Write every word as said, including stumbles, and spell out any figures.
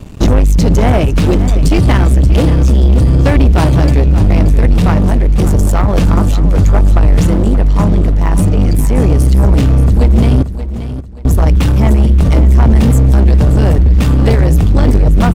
Choice today with two thousand eighteen thirty-five hundred. Ram thirty-five hundred is a solid option for truck buyers in need of hauling capacity and serious towing. With names like Hemi and Cummins under the hood, there is plenty of muscle